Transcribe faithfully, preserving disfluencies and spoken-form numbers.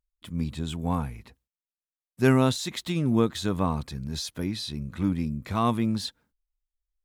meters wide. There are sixteen works of art in this space, including carvings,